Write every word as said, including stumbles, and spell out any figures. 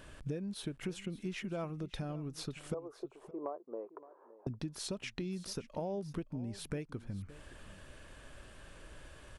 Then Sir Tristram issued out of the town with such fellowship as he might make, and did such deeds that all Brittany spake of him.